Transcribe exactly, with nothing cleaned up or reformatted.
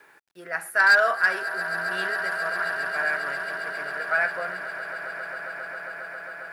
Y el asado, hay un mil de formas de prepararlo. Hay gente que lo prepara con